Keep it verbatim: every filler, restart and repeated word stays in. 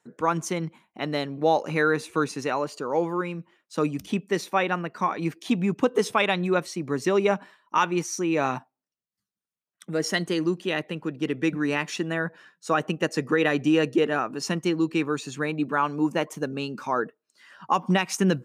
Brunson, and then Walt Harris versus Alistair Overeem. So you keep this fight on the card. You keep you put this fight on U F C Brasilia. Obviously, uh, Vicente Luque, I think, would get a big reaction there. So I think that's a great idea. Get uh, Vicente Luque versus Randy Brown. Move that to the main card. Up next in the